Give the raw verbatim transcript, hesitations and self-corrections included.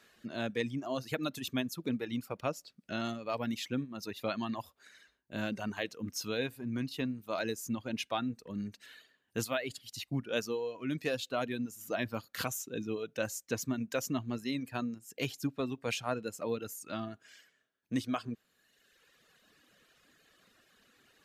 äh, Berlin aus. Ich habe natürlich meinen Zug in Berlin verpasst, äh, war aber nicht schlimm. Also ich war immer noch äh, dann halt um zwölf in München, war alles noch entspannt und das war echt richtig gut. Also Olympiastadion, das ist einfach krass. Also dass, dass man das nochmal sehen kann, ist echt super, super schade, dass Aue das äh, nicht machen kann.